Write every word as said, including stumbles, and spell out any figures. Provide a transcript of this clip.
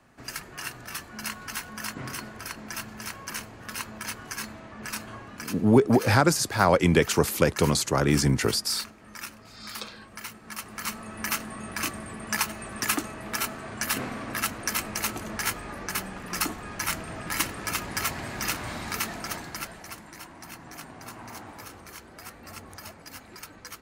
How does this power index reflect on Australia's interests?